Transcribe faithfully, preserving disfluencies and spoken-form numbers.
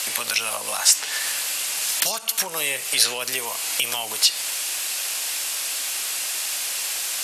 i podržava vlast. Potpuno je izvodljivo i moguće.